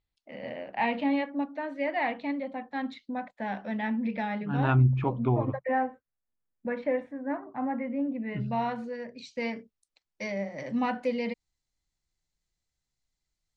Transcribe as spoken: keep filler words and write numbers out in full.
e, erken yatmaktan ziyade erken yataktan çıkmak da önemli galiba. Önemli, çok Bu konuda doğru. biraz başarısızım ama dediğin gibi bazı işte e, maddeleri